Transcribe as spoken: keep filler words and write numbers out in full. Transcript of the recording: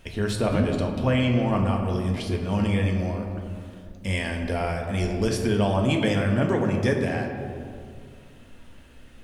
Here's stuff I just don't play anymore. I'm not really interested in owning it anymore. And uh, and he listed it all on eBay. And I remember when he did that,